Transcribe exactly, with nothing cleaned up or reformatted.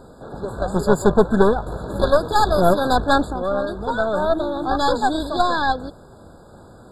Parce que c'est populaire. C'est local aussi, ouais. On a plein de chansons. Ouais, non, bah, ouais. On a Julien, oui.